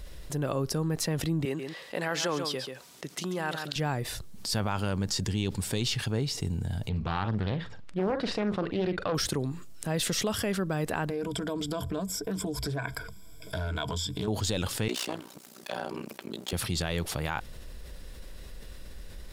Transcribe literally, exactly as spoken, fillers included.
In de auto met zijn vriendin en haar zoontje, de tienjarige Jive. Zij waren met z'n drieën op een feestje geweest in, uh, in Barendrecht. Je hoort de stem van Erik Oostrom. Hij is verslaggever bij het A D Rotterdams Dagblad en volgt de zaak. Uh, nou, het was een heel gezellig feestje. Um, Jeffrey zei ook van ja...